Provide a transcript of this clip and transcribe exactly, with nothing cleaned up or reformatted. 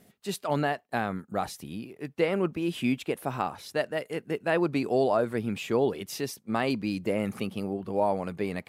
Just on that, um, Rusty, Dan would be a huge get for Haas. That, that it, they would be all over him, surely. It's just maybe Dan thinking, well, do I want to be in a